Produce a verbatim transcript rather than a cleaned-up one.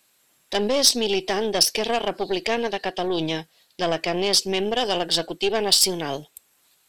També és militant d'Esquerra Republicana de Catalunya, de la que n'és membre de l'executiva nacional.